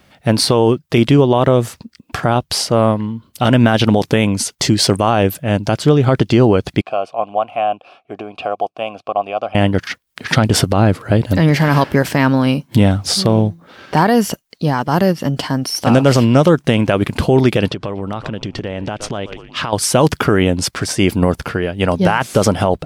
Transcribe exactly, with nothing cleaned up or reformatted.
And so they do a lot of perhaps um, unimaginable things to survive. And that's really hard to deal with because on one hand, you're doing terrible things, but on the other hand, you're tr- you're trying to survive, right? And, and you're trying to help your family. Yeah. So that is, yeah, that is intense stuff. And then there's another thing that we can totally get into, but we're not going to do today. And that's like how South Koreans perceive North Korea. You know, yes. That doesn't help